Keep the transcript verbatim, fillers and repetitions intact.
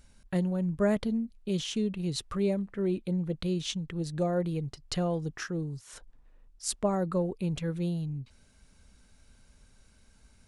And when Breton issued his peremptory invitation to his guardian to tell the truth, Spargo intervened.